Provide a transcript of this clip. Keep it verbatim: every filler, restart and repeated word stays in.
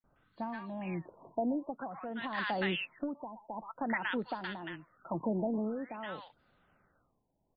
เจ้าแม่ตอนนี้จะขอเชิญทานไปผู้จัดกับคณะผู้จ้างหนังของเพิ่นได้เลยเจ้า